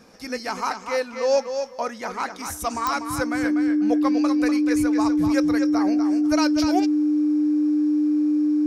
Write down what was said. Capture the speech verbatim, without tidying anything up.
कि यहाँ के लोग और यहाँ की समाज से मैं मुकम्मल तरीके से वाकिफियत रखता हूँ। जरा झूम